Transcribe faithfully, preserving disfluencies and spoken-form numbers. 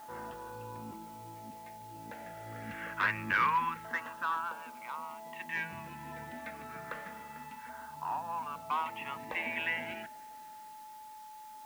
I know things I've got to do, all about your feelings.